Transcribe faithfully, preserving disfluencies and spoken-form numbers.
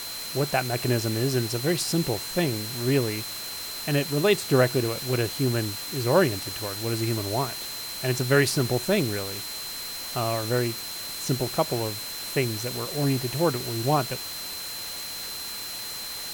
what that mechanism is, and it's a very simple thing, really. And it relates directly to what a human is oriented toward. What does a human want? And it's a very simple thing, really. Uh, or a very simple couple of things that we're oriented toward what we want. That